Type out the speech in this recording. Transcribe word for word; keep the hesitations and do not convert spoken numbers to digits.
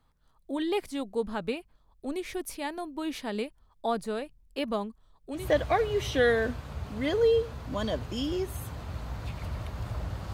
উল্লেখযোগ্যভাবে, ঊনিশশো ছিয়ানব্বই সালে অজয় এবং